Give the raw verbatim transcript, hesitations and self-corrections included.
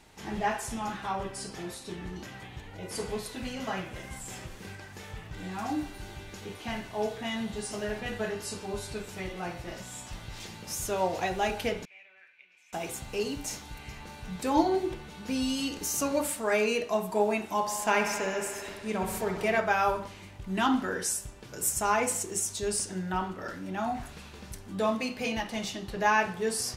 And that's not how it's supposed to be. It's supposed to be like this, you know? It can open just a little bit, but it's supposed to fit like this. So I like it better in size eight. Don't be so afraid of going up sizes, you know, forget about numbers. Size is just a number, you know? Don't be paying attention to that. Just